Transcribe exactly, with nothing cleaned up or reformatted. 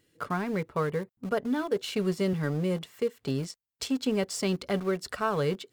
crime reporter, but now that she was in her mid-fifties, teaching at Saint Edward's College